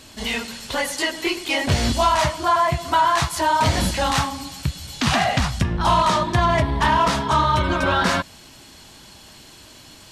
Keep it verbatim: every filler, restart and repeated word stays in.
New place to begin. White light, my time has come. Hey! All night out on the run.